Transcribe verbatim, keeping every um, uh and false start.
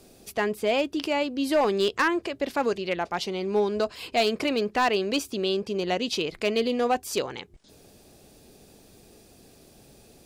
istanze etiche ai bisogni, anche per favorire la pace nel mondo e a incrementare investimenti nella ricerca e nell'innovazione.